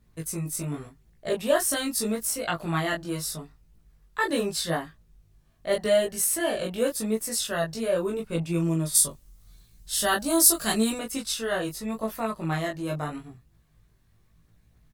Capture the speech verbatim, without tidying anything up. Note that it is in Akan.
etintim no. Adua san tumi te akomayade so. Adenkyira. Eda di se adua tumi te srade a woni padua mu no so. Srade nso ka ne meti kyira etumi kofa akomayade ba no ho.